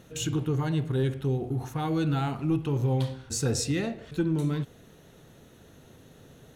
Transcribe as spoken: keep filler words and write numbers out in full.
przygotowanie projektu uchwały na lutową sesję. W tym momencie